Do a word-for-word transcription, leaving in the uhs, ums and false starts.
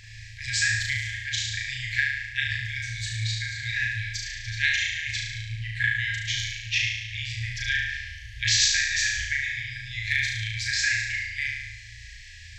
as I said, to be mentioned in the U K, anything that is more expensive in airports does actually create a problem in U K roads, which is a more cheap and easy thing to do. I suspect this ends up being a norm in the U K as well, as I say, it will.